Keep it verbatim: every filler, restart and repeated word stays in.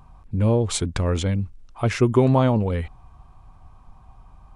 "No," said Tarzan. "I shall go my own way."